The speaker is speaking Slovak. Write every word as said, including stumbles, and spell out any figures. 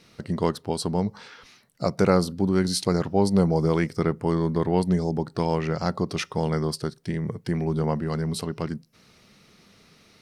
akýmkoľvek spôsobom. A teraz budú existovať rôzne modely, ktoré pôjdu do rôznych hĺbok toho, že ako to školné dostať k tým, tým ľuďom, aby ho nemuseli platiť